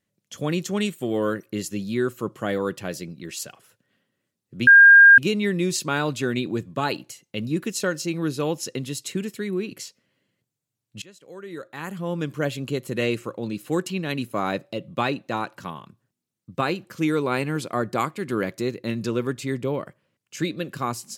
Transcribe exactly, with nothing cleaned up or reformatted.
twenty twenty-four is the year for prioritizing yourself. Begin your new smile journey with Byte, and you could start seeing results in just two to three weeks. Just order your at-home impression kit today for only fourteen ninety-five at byte dot com. Byte clear liners are doctor-directed and delivered to your door. Treatment costs